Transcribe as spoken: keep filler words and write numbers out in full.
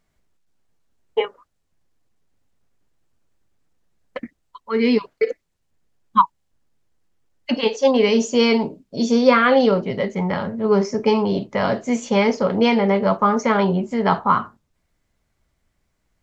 我觉得有会减轻你的一些一些压力。我觉得真的，如果是跟你的之前所练的那个方向一致的话。